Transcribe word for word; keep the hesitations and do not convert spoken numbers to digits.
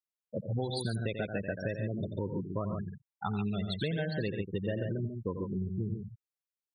Host ng Teka Teka segment ng COVID one, ang inyong explainer sa latest development ng COVID nineteen.